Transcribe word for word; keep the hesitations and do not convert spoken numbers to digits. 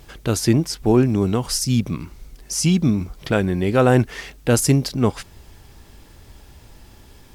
Das sind's wohl nur noch sieben. Sieben kleine Negerlein, das sind noch